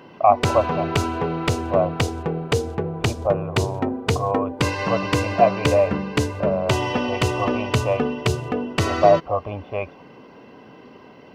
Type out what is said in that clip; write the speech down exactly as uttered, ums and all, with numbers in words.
are questioned. Well, people who go, go to gym every day, uh, take protein shakes, they buy protein shakes,